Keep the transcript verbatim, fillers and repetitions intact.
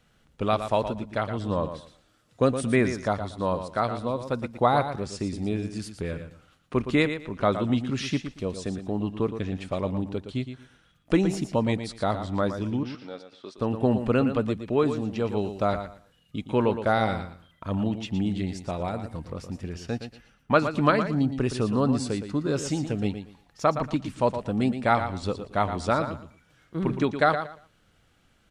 pela falta de carros novos. Quantos meses carros novos? Carros novos está de quatro a seis meses de espera. Por quê? Por causa do microchip, que é o semicondutor que a gente fala muito aqui, principalmente os carros mais de luxo, né? As pessoas estão comprando para depois um dia voltar e colocar a multimídia instalada, que é um troço interessante. Mas o que mais me impressionou nisso aí tudo é assim também. Sabe por que, que falta também carro, carro usado? Porque o carro